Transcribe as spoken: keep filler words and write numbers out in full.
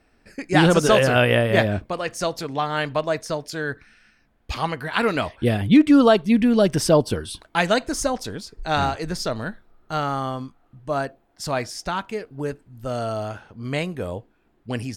yeah, it's a seltzer. The, oh, yeah, yeah, yeah, yeah. Bud Light Seltzer Lime, Bud Light Seltzer Pomegranate. I don't know. Yeah, you do like you do like the seltzers. I like the seltzers uh, mm. in the summer, um, but so I stock it with the mango when he's